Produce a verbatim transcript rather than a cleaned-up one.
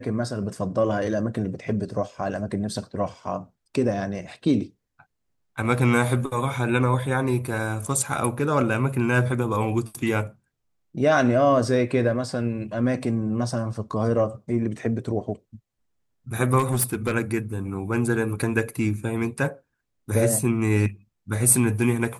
مثلا بتفضلها، ايه الاماكن اللي بتحب تروحها، الاماكن اللي نفسك تروحها كده يعني، احكي لي. اماكن اللي انا احب اروحها، اللي انا اروح يعني كفسحه او كده، ولا اماكن اللي انا بحب ابقى موجود فيها؟ يعني اه زي كده مثلا اماكن مثلا في القاهرة، ايه اللي بتحب تروحه؟ بحب اروح وسط البلد جدا، وبنزل المكان ده كتير، فاهم انت؟ بحس فاهم. ان بحس ان الدنيا هناك